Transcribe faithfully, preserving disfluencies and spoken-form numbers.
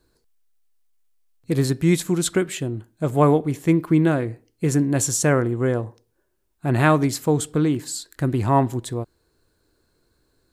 It is a beautiful description of why what we think we know isn't necessarily real, and how these false beliefs can be harmful to us.